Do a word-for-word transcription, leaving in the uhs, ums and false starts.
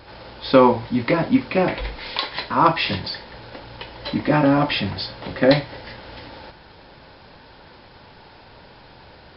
So you've got you've got options. You've got options, okay?